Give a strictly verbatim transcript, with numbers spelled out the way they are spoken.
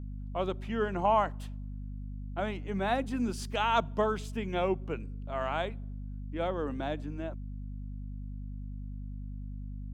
are the pure in heart. I mean, imagine the sky bursting open, all right? You ever imagine that?